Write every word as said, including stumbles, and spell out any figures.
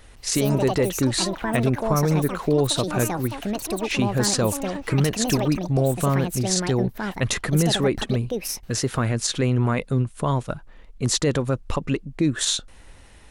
Seeing the dead goose, and inquiring the cause of her grief, she herself commenced to weep more violently still, and to commiserate me, as if I had slain my own father, instead of a public goose.